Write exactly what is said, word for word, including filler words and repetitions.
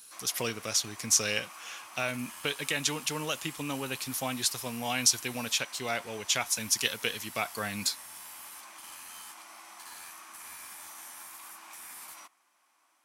That's probably the best way we can say it. Um, but again, do you, want, do you want to let people know where they can find your stuff online, so if they want to check you out while we're chatting to get a bit of your background?